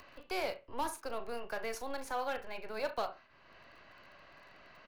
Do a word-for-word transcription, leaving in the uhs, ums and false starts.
でマスクの文化でそんなに騒がれてないけど、やっぱ